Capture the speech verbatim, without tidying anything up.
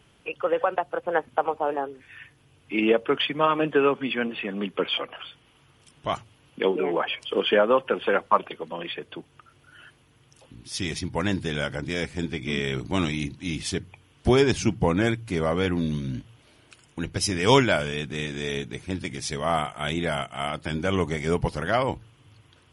¿De cuántas personas estamos hablando? Y aproximadamente dos millones cien mil personas wow. de uruguayos. Bien. O sea, dos terceras partes, como dices tú. Sí, es imponente la cantidad de gente que... Bueno, y, y se puede suponer que va a haber un, una especie de ola de, de, de, de gente que se va a ir a, a atender lo que quedó postergado.